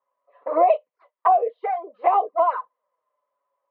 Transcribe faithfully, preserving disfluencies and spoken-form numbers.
Great Ocean Jumper!